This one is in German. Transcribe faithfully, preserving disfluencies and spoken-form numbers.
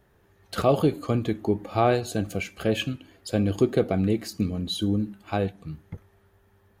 Traurig konnte Gopal sein Versprechen, seine Rückkehr beim nächsten Monsun, halten.